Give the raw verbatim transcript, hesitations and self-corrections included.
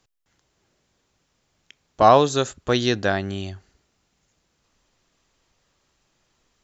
пауза в поедании